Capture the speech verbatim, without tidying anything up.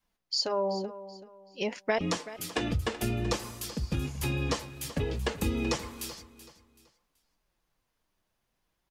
So if Brett